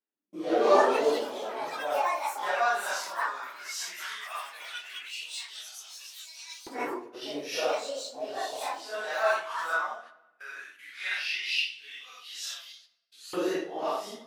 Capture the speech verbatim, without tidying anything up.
En partie